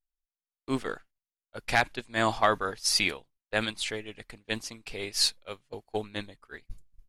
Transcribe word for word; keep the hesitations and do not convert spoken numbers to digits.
Hoover, a captive male harbor seal, demonstrated a convincing case of vocal mimicry.